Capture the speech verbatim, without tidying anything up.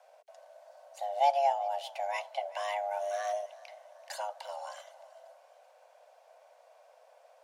The video was directed by Roman Coppola.